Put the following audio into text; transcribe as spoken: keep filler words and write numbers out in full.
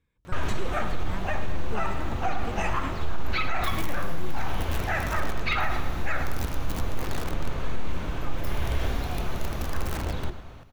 và địa phương Việt Nam cùng với các hoạt động kết nối khác. Kết luận hội nghị.